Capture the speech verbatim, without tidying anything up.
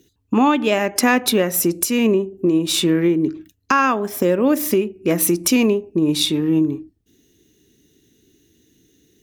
Moja ya tatu ya sitini ni ishirini, au theluthi ya sitini ni ishirini.